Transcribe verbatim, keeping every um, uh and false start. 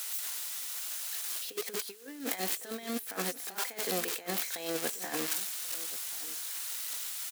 He took Urim and Thummim from his pocket and began playing with them.